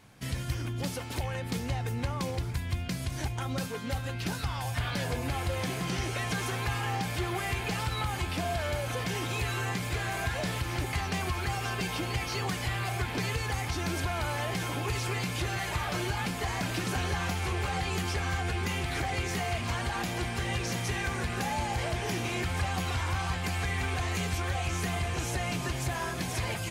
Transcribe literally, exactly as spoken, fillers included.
What's the point if we never know? I'm left with nothing, come on, I'm left with nothing. It doesn't matter if you ain't got money, cause you look good. And there will never be connection without repeated actions, but wish we could have a like that. Cause I like the way you're driving me crazy. I like the things you do to me. You felt my heart, you feel that it's racing. This ain't the time to take it.